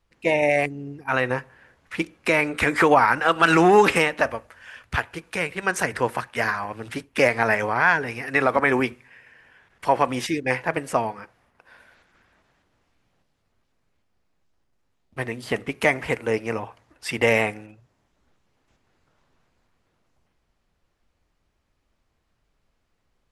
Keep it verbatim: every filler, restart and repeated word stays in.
แกงอะไรนะพริกแกงเขียวหวานเออมันรู้ไงแต่แบบผัดพริกแกงที่มันใส่ถั่วฝักยาวมันพริกแกงอะไรวะอะไรเงี้ยอันนี้เราก็ไม่รู้อีกพอพอมีชื่อไหมถ้าเป็นซองอ่ะหมายถึงเขียนพริกแกงเผ็ดเลยอย่างเงี้ยเหรอสีแดง